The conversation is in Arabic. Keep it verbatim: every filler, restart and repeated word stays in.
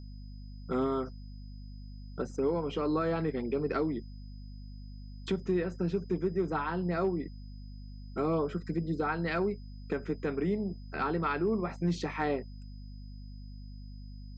اه بس هو ما شاء الله يعني كان جامد قوي. شفت يا اسطى، شفت فيديو زعلني قوي. اه شفت فيديو زعلني قوي. كان في التمرين علي معلول وحسين الشحات.